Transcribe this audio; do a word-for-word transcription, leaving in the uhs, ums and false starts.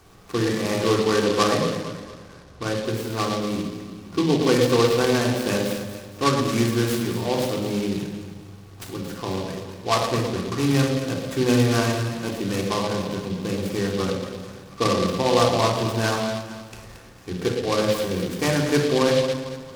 for your Android Wear device. Right, this is on the Google Play Store site access. In order to use this, you also need what's called a WatchMaker Premium. That's two ninety-nine. That's you make all kinds of different things here, but go to the Fallout watches now. Your Pip-Boy, so your standard Pip-Boy.